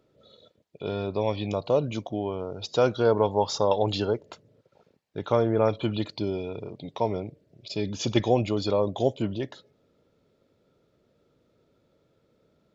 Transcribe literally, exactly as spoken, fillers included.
euh, dans ma ville natale. Du coup, euh, c'était agréable à voir ça en direct. Et quand même, il a un public de... Quand même, c'est- c'était grandiose. Il a un grand public.